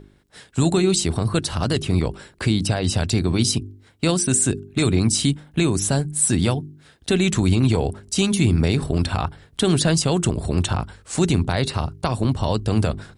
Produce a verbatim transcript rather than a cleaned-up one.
如果有喜欢喝茶的听友，可以加一下这个微信一四四六零七六三四一，这里主营有金骏梅红茶、正山小种红茶、福鼎白茶、大红袍等等